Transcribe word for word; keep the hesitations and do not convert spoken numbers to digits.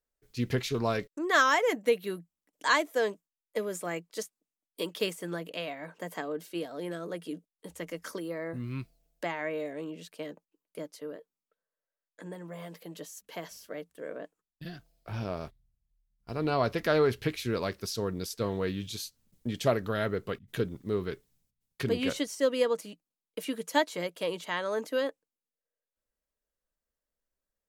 Do you picture like... No, I didn't think you... I thought it was like just encased in like air. That's how it would feel, you know? Like you, it's like a clear mm-hmm. barrier and you just can't get to it. And then Rand can just pass right through it. Yeah. Uh, I don't know. I think I always pictured it like the Sword in the Stone way. You just... You try to grab it, but you couldn't move it. Couldn't but you get... should still be able to... If you could touch it, can't you channel into it?